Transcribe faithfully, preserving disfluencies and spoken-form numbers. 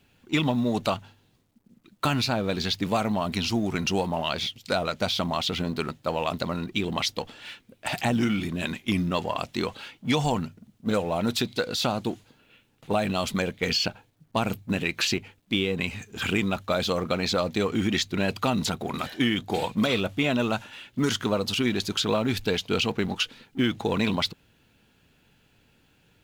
ilman muuta kansainvälisesti varmaankin suurin suomalais täällä tässä maassa syntynyt tavallaan tämmöinen ilmastoälyllinen innovaatio, johon me ollaan nyt sitten saatu lainausmerkeissä partneriksi pieni rinnakkaisorganisaatio Yhdistyneet kansakunnat, Y K. Meillä pienellä myrskyvaroitusyhdistyksellä on yhteistyösopimus Y K:n ilmasto